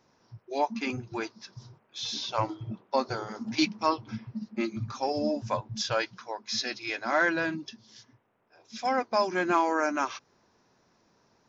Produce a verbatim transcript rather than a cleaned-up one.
walking with some other people in Cove outside Cork City in Ireland for about an hour and a half.